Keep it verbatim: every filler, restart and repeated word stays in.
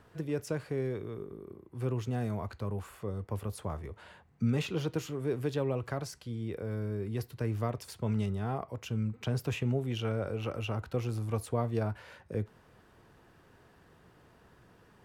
Dwie cechy wyróżniają aktorów po Wrocławiu. Myślę, że też Wydział Lalkarski jest tutaj wart wspomnienia, o czym często się mówi, że, że, że aktorzy z Wrocławia